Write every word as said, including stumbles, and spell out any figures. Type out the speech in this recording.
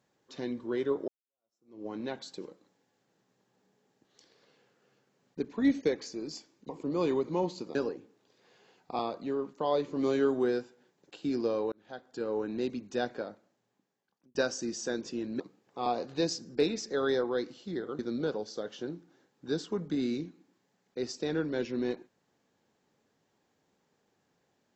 ten greater or less than the one next to it. The prefixes, I'm familiar with most of them. Milli. Uh, you're probably familiar with kilo and hecto and maybe deca, deci, centi, and uh, this base area right here, the middle section, this would be a standard measurement